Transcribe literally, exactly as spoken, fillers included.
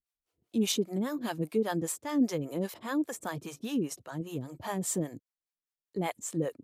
You should now have a good understanding of how the site is used by the young person. Let's look